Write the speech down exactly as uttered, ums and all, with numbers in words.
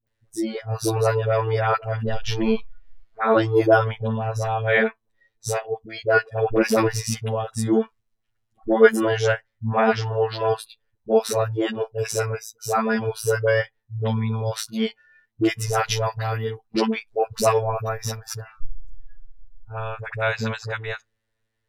S jeho som za ne veľmi rád a vďačný, ale nedá mi to na záver sa opýtať, alebo predstavme si situáciu. Povedzme, že máš možnosť poslať jednu es em es samému sebe do minulosti, keď si začínal kariéru. Čo by obsahovala tá es em eska? Uh, tak tá es em eska by